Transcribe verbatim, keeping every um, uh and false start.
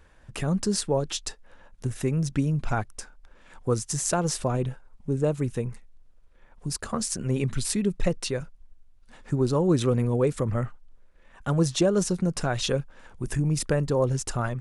The Countess watched the things being packed, was dissatisfied with everything, was constantly in pursuit of Petya, who was always running away from her, and was jealous of Natasha, with whom he spent all his time.